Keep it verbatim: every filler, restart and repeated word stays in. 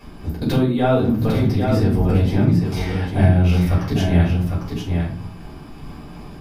To ja właśnie tę wizję wyobraziłem, że faktycznie, że faktycznie